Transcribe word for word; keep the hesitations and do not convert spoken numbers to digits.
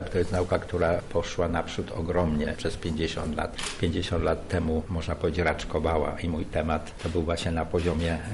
To jest nauka, która poszła naprzód ogromnie przez pięćdziesiąt lat. pięćdziesiąt lat temu, można powiedzieć, raczkowała i mój temat to był właśnie na poziomie